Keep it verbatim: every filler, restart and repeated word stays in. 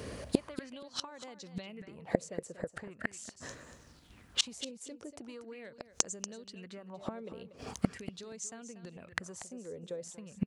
Yet there was no hard edge of vanity in her sense of her prettiness. She seemed simply to be aware of it as a note in the general harmony, and to enjoy sounding the note as a singer enjoys singing.